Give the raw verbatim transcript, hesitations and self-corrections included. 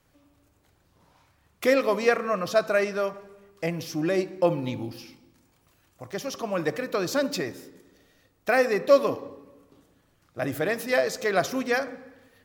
que el Gobierno nos ha traído en su ley ómnibus. Porque eso es como el decreto de Sánchez, trae de todo. La diferencia es que la suya